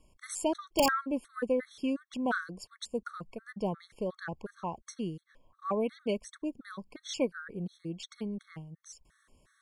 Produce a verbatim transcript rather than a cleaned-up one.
Set down before their huge mugs which the cook and the dummy filled up with hot tea, already mixed with milk and sugar in huge tin cans.